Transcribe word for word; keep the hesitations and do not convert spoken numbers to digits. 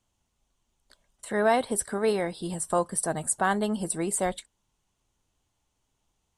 Throughout his career he has focused on expanding his research